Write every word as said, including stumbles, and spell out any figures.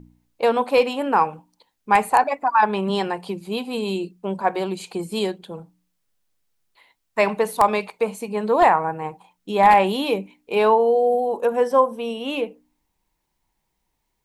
Eu não queria ir, não. Mas sabe aquela menina que vive com cabelo esquisito? Tem um pessoal meio que perseguindo ela, né? E aí eu, eu resolvi ir.